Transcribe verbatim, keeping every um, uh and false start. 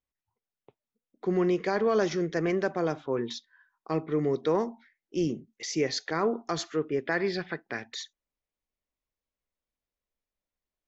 Comunicar-ho a l'Ajuntament de Palafolls, al promotor i, si escau, als propietaris afectats.